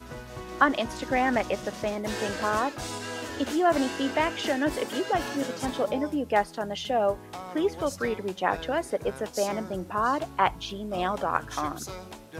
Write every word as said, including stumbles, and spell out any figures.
on Instagram at It's a Fandom Thing Pod. If you have any feedback, show notes, if you'd like to be a potential interview guest on the show, please feel free to reach out to us at It's a Fandom Thing Pod at gmail dot com.